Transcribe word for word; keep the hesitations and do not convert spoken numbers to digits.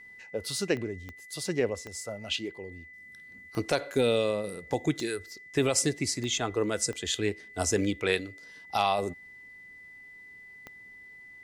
Co se teď bude dít? Co se děje vlastně s naší ekologií? No tak pokud ty vlastně ty sídliční aglomerace přešly na zemní plyn a